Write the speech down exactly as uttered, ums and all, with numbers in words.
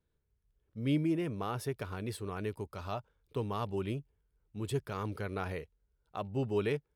میمی نے ماں سے کہانی سنانے کو کہا تو ماں بولیں، مجھے کام کرنا ہے۔ ابو بولے